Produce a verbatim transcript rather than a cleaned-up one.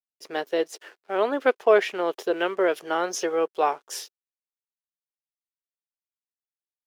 methods are only proportional to the number of non-zero blocks.